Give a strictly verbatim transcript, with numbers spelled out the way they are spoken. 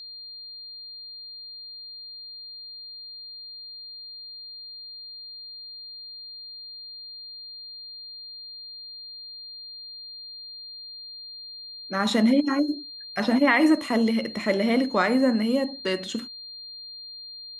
عشان هي عايزة عشان هي عايزة تحلها تحلها لك، وعايزة ان هي ت- تشوف